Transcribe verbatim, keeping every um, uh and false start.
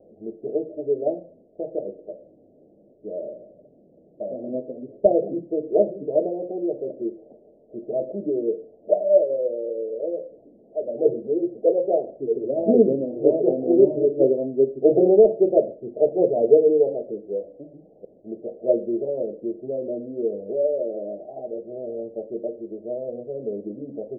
Je me suis retrouvé là sans faire exprès. Pas un malentendu. Pas un coup de pote. Ouais, je suis vraiment malentendu en fait. C'est sur un coup de. Ouais, euh, ah ben moi j'ai dit, c'est comment ça? C'était là, au bon endroit, au bon moment, avec la grande voiture. Au bon moment, je sais pas, parce que franchement, j'aurais bien aimé m'en passer, tu vois. Je me suis retrouvé avec des gens qui au final m'ont dit, ouais, ah ben bon, on pensait pas que c'était ça, mais au début, ils pensaient